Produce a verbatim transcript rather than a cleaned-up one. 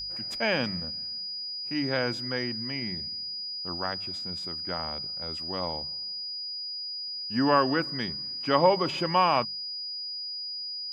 ten, he has made me the righteousness of God as well. You are with me. Jehovah Shammah.